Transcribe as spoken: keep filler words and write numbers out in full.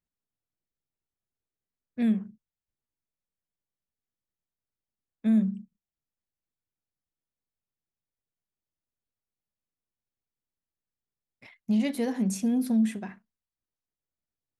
嗯嗯你是觉得很轻松是吧？